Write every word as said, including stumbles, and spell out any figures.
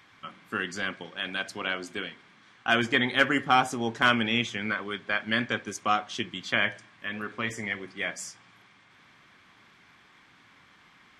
for example, and that's what I was doing. I was getting every possible combination that would that meant that this box should be checked and replacing it with yes.